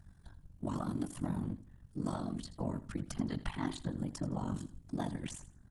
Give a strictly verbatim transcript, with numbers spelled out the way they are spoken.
while on the throne, loved or pretended passionately to love letters.